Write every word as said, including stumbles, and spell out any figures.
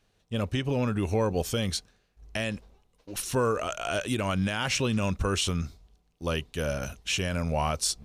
You know, people want to do horrible things. And for, uh, you know, a nationally known person like uh, Shannon Watts,